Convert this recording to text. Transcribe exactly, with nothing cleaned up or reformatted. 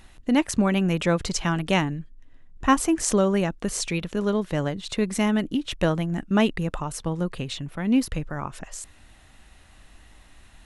The next morning they drove to town again, passing slowly up the street of the little village to examine each building that might be a possible location for a newspaper office.